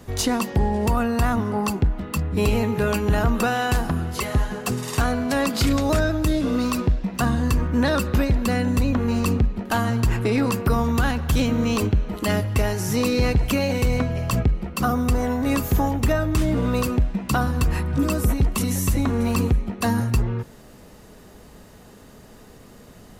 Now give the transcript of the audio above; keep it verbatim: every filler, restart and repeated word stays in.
chaguo langu, yeye ndo namba moja. Anajua mimi anapenda nini, ay, yuko makini na kazi yake. Amenifunga mimi nyuzi tisini.